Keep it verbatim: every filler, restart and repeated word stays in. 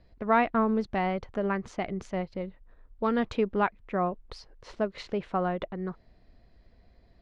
The right arm was bared, the lancet inserted. One or two black drops sluggishly followed, and nothing.